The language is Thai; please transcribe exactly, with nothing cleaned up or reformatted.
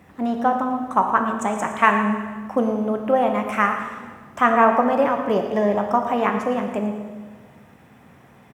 อันนี้ก็ต้องขอความเห็นใจจากทางคุณนุชด้วยนะคะทางเราก็ไม่ได้เอาเปรียบเลยแล้วก็พยายามช่วยอย่างเต็ม